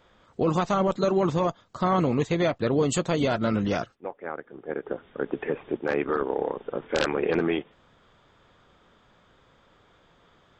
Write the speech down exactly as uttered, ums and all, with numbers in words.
Ol hasabatlar bolsa kanuny sebäpler boýunça taýýarlanylýar. Knock out a competitor or a detested neighbor or a family enemy.